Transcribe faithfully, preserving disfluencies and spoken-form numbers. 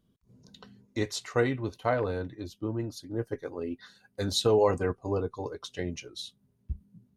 Its trade with Thailand is booming significantly and so are their political exchanges.